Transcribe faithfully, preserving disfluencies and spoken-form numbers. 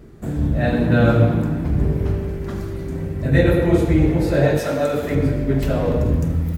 And um, and then of course we also had some other things which I'll